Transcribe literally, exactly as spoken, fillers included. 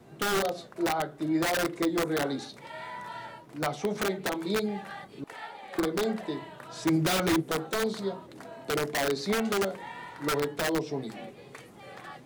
todas las actividades que ellos realizan. Las sufren también simplemente sin darle importancia, pero padeciéndola los Estados Unidos.